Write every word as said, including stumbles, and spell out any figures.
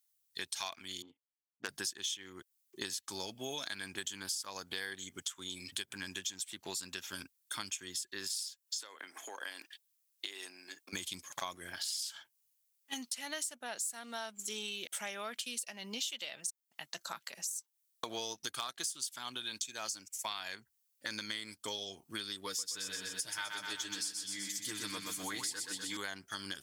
it taught me that this issue is global, and Indigenous solidarity between different Indigenous peoples in different countries is so important in making progress. And tell us about some of the priorities and initiatives at the caucus. Well, the caucus was founded in two thousand five, and the main goal really was to, to have Indigenous youth, give them a voice at the U N Permanent